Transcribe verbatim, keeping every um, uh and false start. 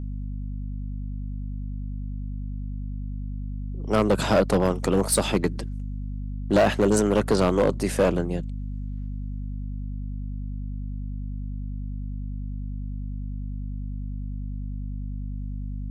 عندك حق طبعا، كلامك صح جدا. لا احنا لازم نركز على النقط دي فعلا يعني.